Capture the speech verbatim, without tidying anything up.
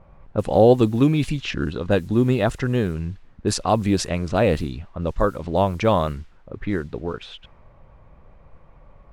Of all the gloomy features of that gloomy afternoon, this obvious anxiety on the part of Long John appeared the worst.